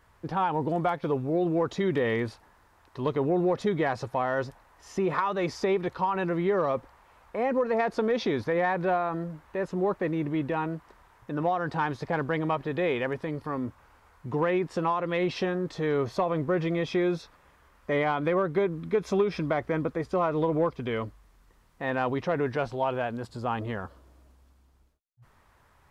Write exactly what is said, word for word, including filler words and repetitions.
In time, we're going back to the World War Two days to look at World War Two gasifiers, see how they saved the continent of Europe, and where they had some issues. They had, um, they had some work that needed to be done in the modern times to kind of bring them up to date. Everything from grates and automation to solving bridging issues. They, um, they were a good, good solution back then, but they still had a little work to do. And uh, we tried to address a lot of that in this design here.